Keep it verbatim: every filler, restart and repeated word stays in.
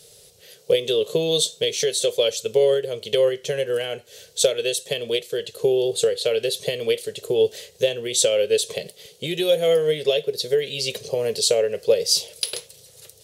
Wait until it cools, make sure it's still flush to the board, hunky-dory, turn it around, solder this pin, wait for it to cool, sorry, solder this pin, wait for it to cool, then resolder this pin. You do it however you'd like, but it's a very easy component to solder into place.